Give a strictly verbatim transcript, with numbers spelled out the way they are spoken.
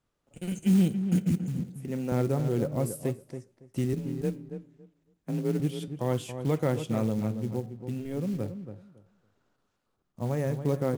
Filmlerden böyle Aztek dilinde hani böyle bir aş kulak aşinalığım var. Bir bok bilmiyorum da. Ama yani kulak